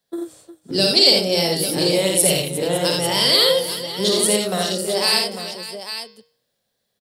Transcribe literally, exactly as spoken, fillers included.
לא מילניאלס, זה, זה, זה, זה, שזה עד